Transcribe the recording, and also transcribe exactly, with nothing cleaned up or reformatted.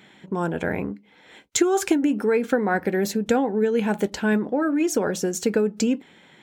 monitoring. Tools can be great for marketers who don't really have the time or resources to go deep